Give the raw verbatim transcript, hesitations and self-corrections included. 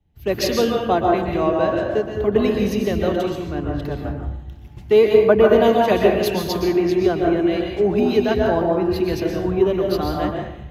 Flexible part time job है तो थोड़े लिए ईजी रहता उस चीज़ को मैनेज करना। तो बट ये कुछ एडिड रिस्पोंसिबिलिटीज़ भी आती ने, उही इहदा कॉन भी तुसीं कह सकते हो, उही इहदा नुकसान है